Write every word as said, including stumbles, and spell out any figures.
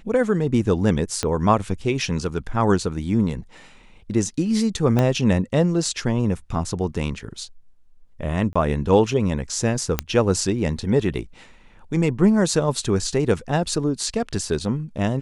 Whatever may be the limits or modifications of the powers of the Union, it is easy to imagine an endless train of possible dangers. And by indulging in excess of jealousy and timidity, we may bring ourselves to a state of absolute skepticism and